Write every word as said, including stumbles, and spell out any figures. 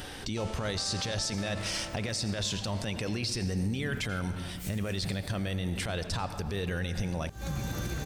deal price, suggesting that I guess investors don't think, at least in the near term, anybody's going to come in and try to top the bid or anything like that.